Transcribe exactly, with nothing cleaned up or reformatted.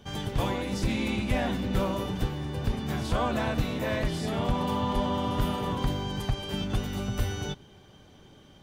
Voy siguiendo una sola dirección.